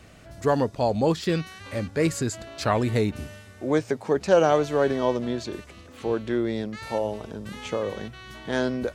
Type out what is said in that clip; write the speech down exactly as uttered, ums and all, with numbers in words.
drummer Paul Motion, and bassist Charlie Hayden. With the quartet, I was writing all the music for Dewey and Paul and Charlie. And